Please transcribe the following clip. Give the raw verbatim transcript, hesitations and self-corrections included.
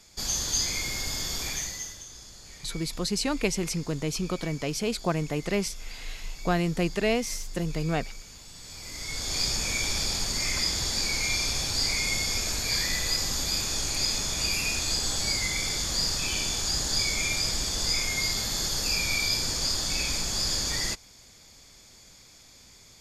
Su disposición, que es el cincuenta y cinco treinta y seis cuarenta y tres cuarenta y tres treinta y nueve.